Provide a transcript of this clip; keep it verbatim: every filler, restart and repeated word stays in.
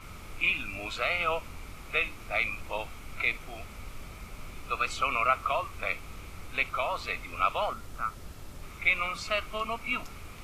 il museo del tempo che fu, dove sono raccolte le cose di una volta che non servono più